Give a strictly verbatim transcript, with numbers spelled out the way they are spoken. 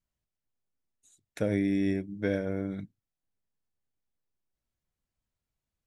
طيب، آه،